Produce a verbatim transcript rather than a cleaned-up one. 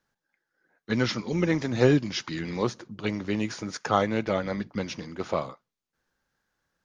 Wenn du schon unbedingt den Helden spielen musst, bring wenigstens keine deiner Mitmenschen in Gefahr.